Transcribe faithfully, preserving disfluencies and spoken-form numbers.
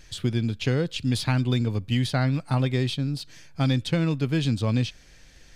within the church, mishandling of abuse allegations, and internal divisions on issues.